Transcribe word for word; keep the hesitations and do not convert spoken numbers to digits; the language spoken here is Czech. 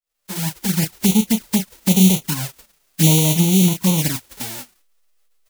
A nad ze čtyři set šest sedmdesát nejlevněji na Kolovrabské.